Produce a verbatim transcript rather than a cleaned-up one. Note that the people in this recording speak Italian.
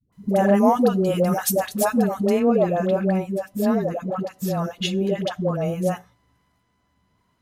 terremoto diede una sterzata notevole alla riorganizzazione della protezione civile giapponese.